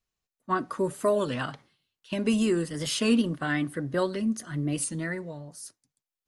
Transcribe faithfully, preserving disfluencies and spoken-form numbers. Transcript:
Quinquefolia can be used as a shading vine for buildings on masonry walls.